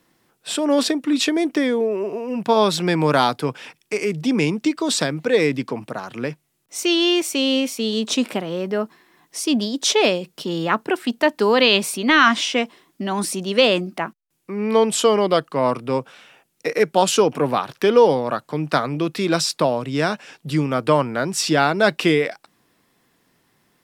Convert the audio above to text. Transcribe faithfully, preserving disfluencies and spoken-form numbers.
Sono semplicemente un, un po' smemorato e, e dimentico sempre di comprarle. Sì, sì, sì, ci credo. Si dice che approfittatore si nasce, non si diventa. Non sono d'accordo. E posso provartelo raccontandoti la storia di una donna anziana che